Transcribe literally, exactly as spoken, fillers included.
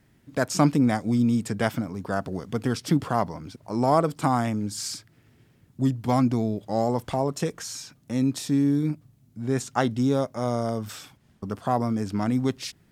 That's something that we need to definitely grapple with. But there's two problems. A lot of times we bundle all of politics into this idea of the problem is money, which